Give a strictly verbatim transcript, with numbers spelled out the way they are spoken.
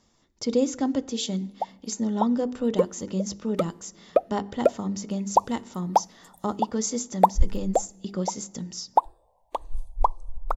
Today's competition is no longer products against products, but platforms against platforms or ecosystems against ecosystems.